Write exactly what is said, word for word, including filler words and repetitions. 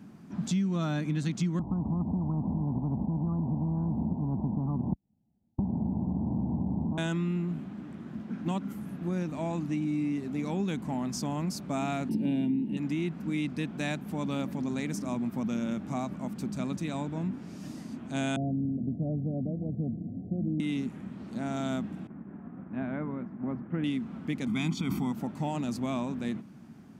Do you, uh, you know, like, do you work very closely with, you know, with the studio engineers, you know, to help? Um, not with all the the older Korn songs, but um, indeed we did that for the for the latest album, for the Path of Totality album, um, because uh, that was a pretty. Uh, Yeah, it was, was a pretty big adventure for, for Korn as well. They